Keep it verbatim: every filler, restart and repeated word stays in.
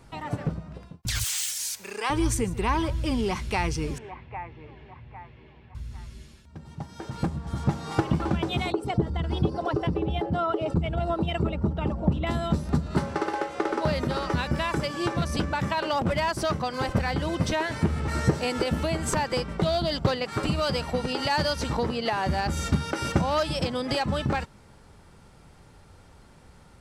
Radio Central en las calles. Bueno, compañera Elisa Tardini, ¿cómo estás viviendo este nuevo miércoles junto a los jubilados? Bueno, acá seguimos sin bajar los brazos con nuestra lucha en defensa de todo el colectivo de jubilados y jubiladas. Hoy, en un día muy particular,